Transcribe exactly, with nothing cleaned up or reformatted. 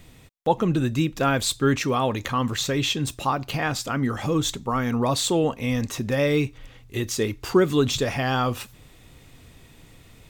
Welcome to the Deep Dive Spirituality Conversations podcast. I'm your host, Brian Russell, and today it's a privilege to have